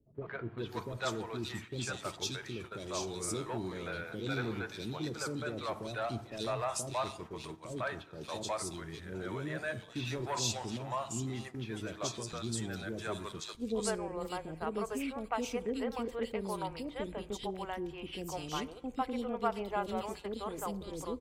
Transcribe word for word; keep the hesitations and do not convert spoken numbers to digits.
vor putea folosi eficient acoperișurile sau locurile, terenurile disponibile pentru a putea instala parcuri fotovoltaice sau parcuri eoliene și vor consuma minim cincizeci la sută din energia produsă. Guvernul urmează să aprobe și un pachet de măsuri economice pentru populație și companii. Pachetul nu va viza doar un sector sau un produs.